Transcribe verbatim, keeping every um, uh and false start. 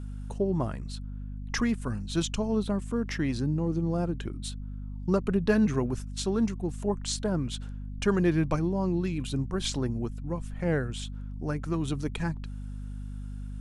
coal mines, tree ferns as tall as our fir trees in northern latitudes, lepidodendra with cylindrical forked stems terminated by long leaves and bristling with rough hairs like those of the cactus.